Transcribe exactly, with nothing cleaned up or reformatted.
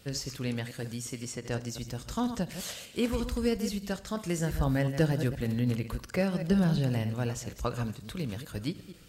C'est tous les mercredis, c'est dix-sept heures dix-huit heures trente. Et vous retrouvez à dix-huit heures trente les informels de Radio Pleine Lune et les coups de cœur de Marjolaine. Voilà, c'est le programme de tous les mercredis.